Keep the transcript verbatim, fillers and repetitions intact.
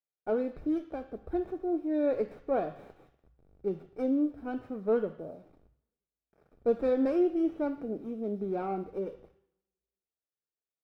I repeat that the principle here expressed is incontrovertible, but there may be something even beyond it.